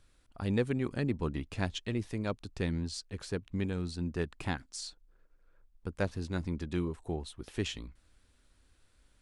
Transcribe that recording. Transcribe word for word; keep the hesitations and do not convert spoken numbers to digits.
I never knew anybody catch anything up the Thames except minnows and dead cats. But that has nothing to do, of course, with fishing.